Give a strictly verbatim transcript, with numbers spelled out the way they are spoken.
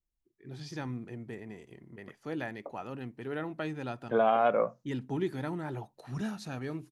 no sé si era en, en en Venezuela, en Ecuador, en Perú, era un país de LATAM. Claro. Y el público era una locura, o sea, había un